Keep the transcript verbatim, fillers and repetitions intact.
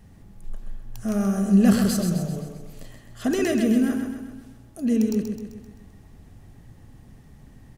آه نلخص الموضوع. خلينا نجي هنا لل